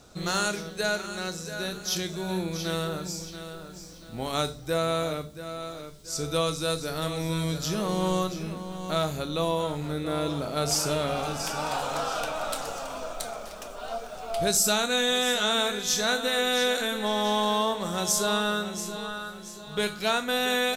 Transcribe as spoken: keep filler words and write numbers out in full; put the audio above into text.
مرگ در نزدت چگونه است مؤدب؟ صدا زد عمو جان احلا من الاسد. پسر ارشد امام حسن به غم